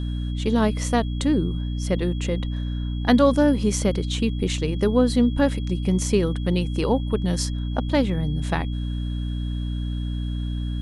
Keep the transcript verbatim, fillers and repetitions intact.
"She likes that too," said Uhtred, and although he said it sheepishly, there was imperfectly concealed beneath the awkwardness a pleasure in the fact.